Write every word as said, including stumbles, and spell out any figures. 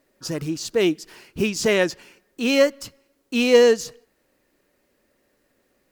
that he speaks. He says, it is